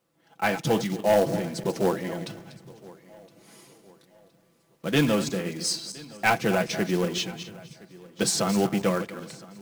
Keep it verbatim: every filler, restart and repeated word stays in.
I have told you all things beforehand. But in those days, after that tribulation, the sun will be darkened,